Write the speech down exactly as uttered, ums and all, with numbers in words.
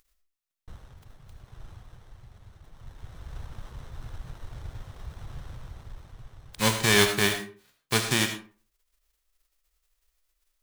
Ok, ok. Pues sí,